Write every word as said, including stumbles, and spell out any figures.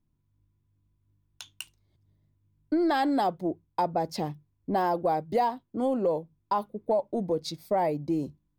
Nnanna bu abacha na agwa bịa n'ụlọ akwụkwọ ụbọchị Fraịde.